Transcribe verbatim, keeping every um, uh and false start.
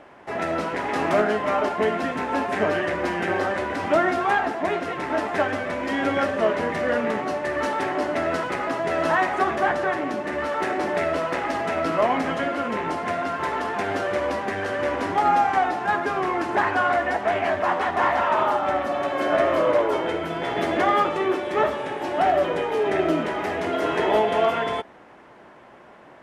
Learning how to patience and studying the universe. Learning how to patience and studying the universe of your journey. And so fashion. Long division. More Nasu Sagar the Fayas Batatara.